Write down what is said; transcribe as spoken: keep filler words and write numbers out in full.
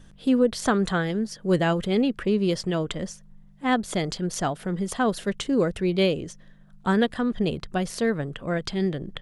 He would sometimes, without any previous notice, absent himself from his house for two or three days, unaccompanied by servant or attendant.